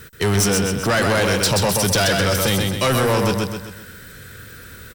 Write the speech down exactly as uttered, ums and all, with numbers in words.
it was a great way to top off the day, but I think overall the